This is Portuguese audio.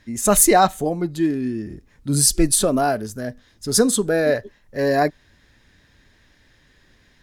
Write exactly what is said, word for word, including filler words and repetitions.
e saciar a fome de, dos expedicionários, né? Se você não souber... É,